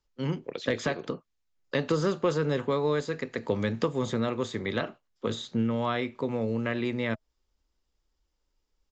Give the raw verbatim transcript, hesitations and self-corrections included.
Ujú, por así decirlo. exacto. Entonces, pues en el juego ese que te comento funciona algo similar. Pues no hay como una línea